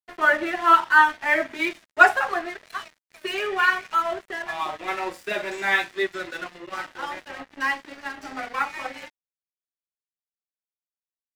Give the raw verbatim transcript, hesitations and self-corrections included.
for hip hop and R and B. What's up with it? C one oh seven. Uh, one oh seven point nine Cleveland, the number one. one oh seven point nine Cleveland, number one for hip hop.